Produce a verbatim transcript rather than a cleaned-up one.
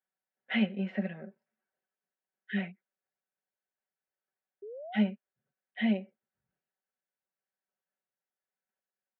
はい、インスタグラム。はい。はい。はい。